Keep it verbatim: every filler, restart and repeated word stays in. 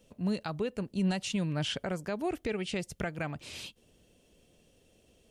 Мы об этом и начнем наш разговор в первой части программы.